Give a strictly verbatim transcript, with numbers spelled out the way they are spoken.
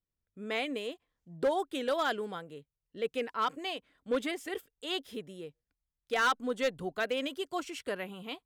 میں نے دو کلو آلو مانگے لیکن آپ نے مجھے صرف ایک ہی دیے! کیا آپ مجھے دھوکہ دینے کی کوشش کر رہے ہیں؟